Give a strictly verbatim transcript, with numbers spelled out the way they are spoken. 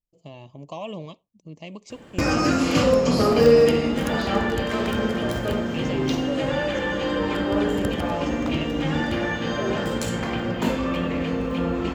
À, hông có luôn á, tôi thấy bức xúc khi mà nghĩ rằng